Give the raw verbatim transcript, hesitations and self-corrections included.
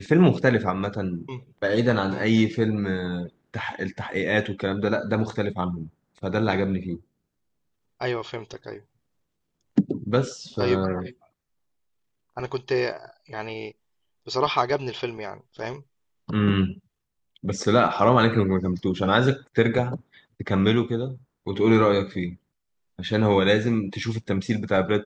فيلم مختلف عامة، مم. بعيدا عن أي فيلم آه، تح... التحقيقات والكلام ده، لا ده مختلف عنهم، فده اللي عجبني فيه. ايوه فهمتك، ايوه. بس ف طيب انا كنت يعني بصراحة عجبني الفيلم يعني، فاهم. مم. بس لا حرام عليك انك ما كملتوش، انا عايزك ترجع تكمله كده وتقولي رأيك فيه، عشان هو لازم تشوف التمثيل بتاع براد